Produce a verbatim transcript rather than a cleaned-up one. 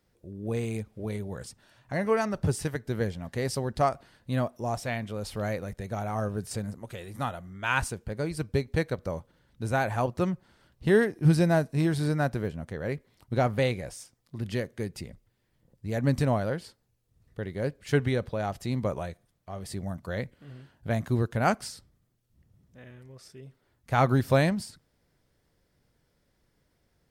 way, way worse. I'm going to go down the Pacific Division, okay? So we're talking, you know, Los Angeles, right? Like they got Arvidsson. Okay, he's not a massive pickup. He's a big pickup, though. Does that help them? Here, who's in that? Here's who's in that division. Okay, ready? We got Vegas, legit good team. The Edmonton Oilers, pretty good. Should be a playoff team, but like obviously weren't great. Mm-hmm. Vancouver Canucks. And we'll see. Calgary Flames.